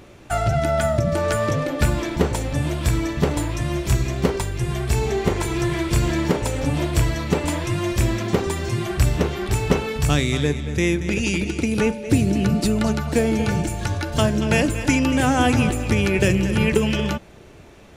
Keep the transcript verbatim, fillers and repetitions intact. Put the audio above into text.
അയലത്തെ വീട്ടിലെ പിഞ്ചുമക്കൾ അന്നത്തിനായി പിടഞ്ഞിടും